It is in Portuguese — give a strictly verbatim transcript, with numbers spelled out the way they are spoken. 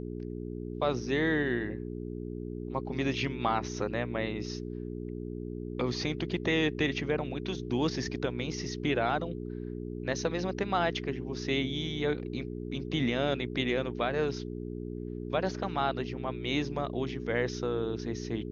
fazer uma comida de massa, né? Mas eu sinto que te- te- tiveram muitos doces que também se inspiraram nessa mesma temática de você ir eh, em- empilhando, empilhando várias várias camadas de uma mesma ou diversas receitas.